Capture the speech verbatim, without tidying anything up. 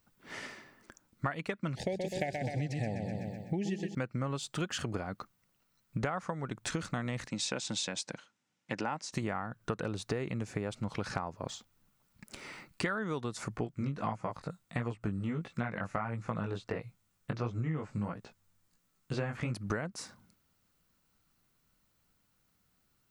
Maar ik heb mijn grote vraag nog niet helder. Hoe zit het met Mullis drugsgebruik? Daarvoor moet ik terug naar negentien zesenzestig, het laatste jaar dat L S D in de V S nog legaal was. Carrie wilde het verbod niet afwachten en was benieuwd naar de ervaring van L S D. Het was nu of nooit. Zijn vriend Brad